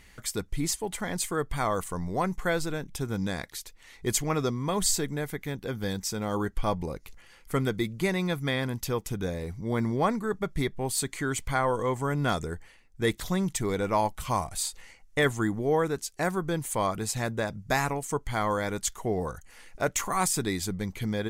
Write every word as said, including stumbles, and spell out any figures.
marks the peaceful transfer of power from one president to the next. It's one of the most significant events in our republic. From the beginning of man until today, when one group of people secures power over another, they cling to it at all costs. Every war that's ever been fought has had that battle for power at its core. Atrocities have been committed